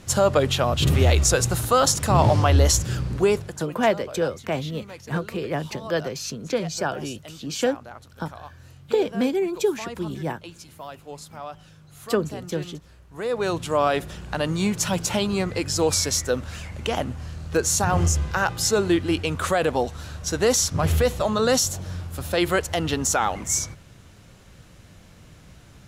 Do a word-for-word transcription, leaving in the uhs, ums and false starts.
turbocharged V eight, so it's the first car on my list with a 很快的就有概念，然后可以让整个的行政效率提升啊。对，每个人就是不一样。重点就是 rear-wheel drive and a new titanium exhaust system. Again, that sounds absolutely incredible. So this, my fifth on the list for favorite engine sounds.